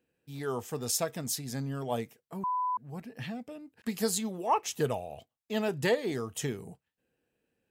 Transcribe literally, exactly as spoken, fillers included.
year for the second season, you're like, oh, what happened? Because you watched it all in a day or two.